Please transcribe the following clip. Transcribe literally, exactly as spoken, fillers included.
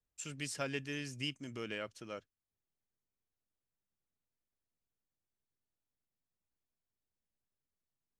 Sus biz hallederiz deyip mi böyle yaptılar?